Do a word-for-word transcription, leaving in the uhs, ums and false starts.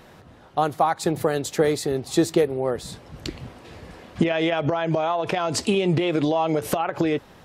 on Fox and Friends, Trace, and it's just getting worse. Yeah, yeah, Brian, by all accounts, Ian David Long methodically